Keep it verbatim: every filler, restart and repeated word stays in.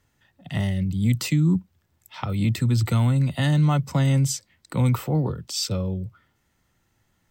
and YouTube, how YouTube is going, and my plans going forward. So